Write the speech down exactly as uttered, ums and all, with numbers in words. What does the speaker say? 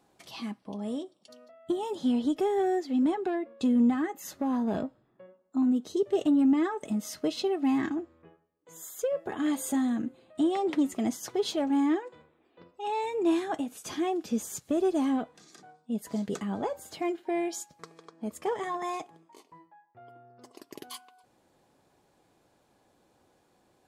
Catboy. And here he goes. Remember, do not swallow. Only keep it in your mouth and swish it around. Super awesome. And he's going to swish it around. And now it's time to spit it out. It's going to be Owlette's turn first. Let's go, Owlette.